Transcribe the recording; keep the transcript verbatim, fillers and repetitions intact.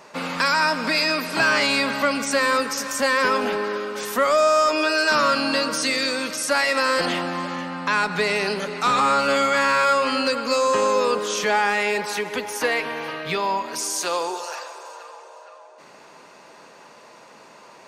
I've been flying from town to town, from London to Taiwan. I've been all around the globe trying to protect your soul.